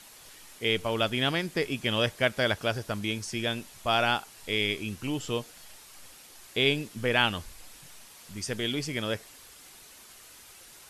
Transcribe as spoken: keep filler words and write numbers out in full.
eh, paulatinamente y que no descarta que las clases también sigan para eh, incluso en verano. Dice Pierluisi que no descarta